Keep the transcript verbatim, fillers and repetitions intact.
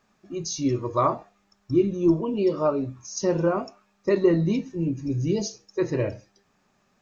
i tt-yebḍa, yal yiwen iɣer yettarra talalit n tmedyazt tatrart.